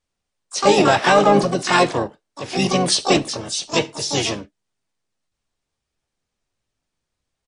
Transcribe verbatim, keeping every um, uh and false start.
Taylor held on to the title, defeating Spinks in a split decision.